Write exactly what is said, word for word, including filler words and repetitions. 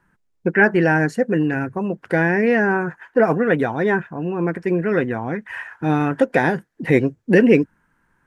Thực ra thì là sếp mình à, có một cái à, tức là ông rất là giỏi nha, ông marketing rất là giỏi. Ờ, tất cả hiện đến hiện